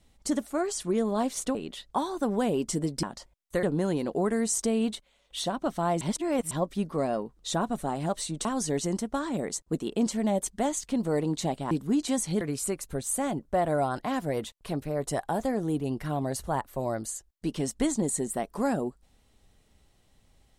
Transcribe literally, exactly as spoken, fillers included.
To the first real-life stage, all the way to the thirty million orders stage, Shopify has helped you grow. Shopify helps you browsers into buyers with the internet's best converting checkout. We just hit thirty-six percent better on average compared to other leading commerce platforms. Because businesses that grow